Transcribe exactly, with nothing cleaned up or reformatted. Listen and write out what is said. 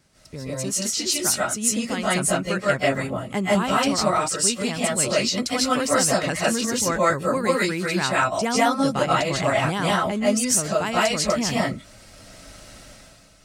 experiences to choose from, so you, so you can find something for everyone. And, and Viator offers free cancellation and twenty-four seven customer support for worry-free travel. Download the Viator app now and use code Viator ten.